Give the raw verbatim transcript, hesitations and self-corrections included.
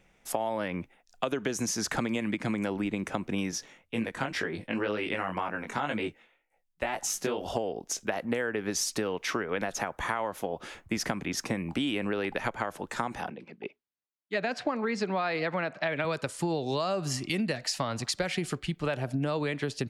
falling, other businesses coming in and becoming the leading companies in the country and really in our modern economy, that still holds. That narrative is still true. And that's how powerful these companies can be and really how powerful compounding can be. Yeah, that's one reason why everyone at, I know at The Fool loves index funds, especially for people that have no interest in